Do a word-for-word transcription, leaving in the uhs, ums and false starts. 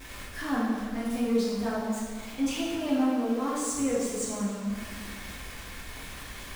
Come, my fingers and thumbs, and take me among the lost spirits this morning.